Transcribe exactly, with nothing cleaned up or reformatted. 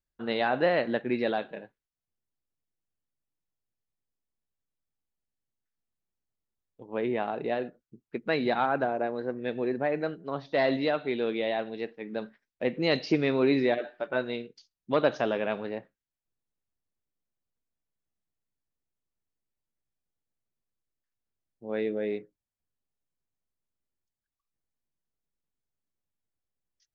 ने याद है लकड़ी जलाकर। वही यार यार, कितना याद आ रहा है मुझे मेमोरीज भाई, एकदम नॉस्टैल्जिया फील हो गया यार मुझे तो एकदम। इतनी अच्छी मेमोरीज यार, पता नहीं, बहुत अच्छा लग रहा है मुझे। वही वही।